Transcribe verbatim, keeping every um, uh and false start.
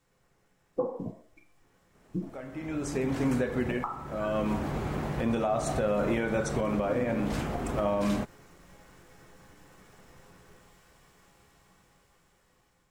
Continue the same things that we did um, in the last uh, year that's gone by, and um,